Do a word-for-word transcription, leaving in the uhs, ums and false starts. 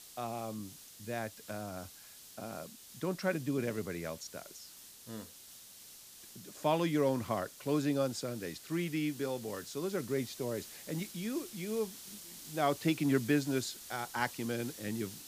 um, that uh, uh, don't try to do what everybody else does. Mm. Follow your own heart. Closing on Sundays, three D billboards. So those are great stories. And you you you have now taken your business uh, acumen and you've